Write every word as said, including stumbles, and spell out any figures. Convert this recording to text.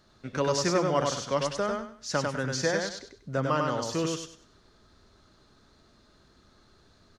En què la seva mort s'acosta, Sant Francesc demana als seus